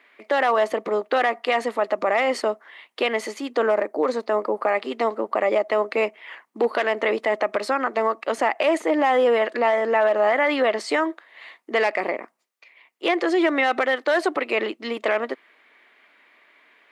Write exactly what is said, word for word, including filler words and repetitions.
voy a ser productora, ¿qué hace falta para eso? ¿Qué necesito? Los recursos, tengo que buscar aquí, tengo que buscar allá, tengo que buscar la entrevista de esta persona, tengo que, o sea, esa es la, diver, la, la verdadera diversión de la carrera. Y entonces yo me iba a perder todo eso porque li- literalmente